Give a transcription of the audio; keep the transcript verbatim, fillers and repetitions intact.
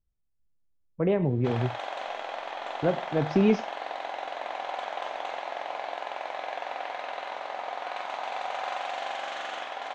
बढ़िया मूवी होगी, मतलब वेब सीरीज।